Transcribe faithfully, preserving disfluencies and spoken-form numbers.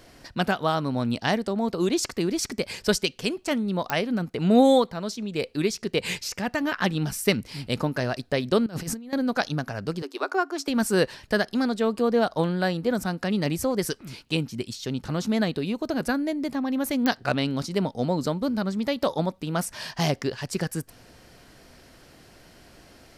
またワームモンに会えると思うと嬉しくて嬉しくて、そしてケンちゃんにも会えるなんてもう楽しみで嬉しくて仕方がありません。えー、今回は一体どんなフェスになるのか今からドキドキワクワクしています。ただ今の状況ではオンラインでの参加になりそうです。現地で一緒に楽しめないということが残念でたまりませんが、画面越しでも思う存分楽しみたいと思っています。早くはちがつ